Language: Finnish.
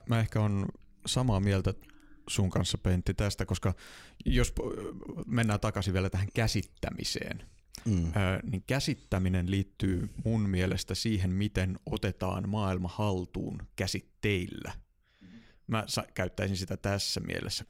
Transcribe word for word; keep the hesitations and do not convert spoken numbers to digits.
mä ehkä on samaa mieltä sun kanssa, Pentti, tästä, koska jos mennään takaisin vielä tähän käsittämiseen, mm. niin käsittäminen liittyy mun mielestä siihen, miten otetaan maailma haltuun käsitteillä. Mä käyttäisin sitä tässä mielessä.